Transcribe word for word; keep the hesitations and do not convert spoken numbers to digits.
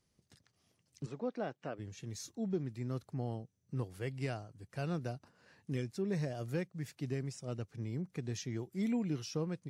זוגות להט"בים שנישאו במדינות כמו נורווגיה וקנדה נאלצו להיאבק בפקידי משרד הפנים כדי שיועילו לרשום את